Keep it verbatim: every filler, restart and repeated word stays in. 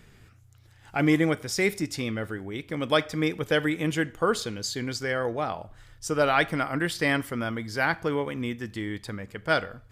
I'm meeting with the safety team every week and would like to meet with every injured person as soon as they are well, so that I can understand from them exactly what we need to do to make it better.